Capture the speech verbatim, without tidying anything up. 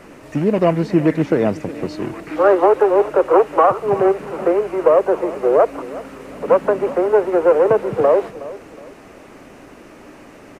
diskutieren oder haben Sie es hier wirklich schon ernsthaft versucht? Ja, ich wollte jetzt den Druck machen, um eben zu sehen, wie weit das ist wert. Und habe dann gesehen, dass ich also relativ leicht